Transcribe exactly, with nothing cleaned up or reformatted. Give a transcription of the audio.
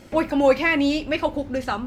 โอ๊ยขโมยแค่นี้ไม่เข้าคุกด้วยซ้ำ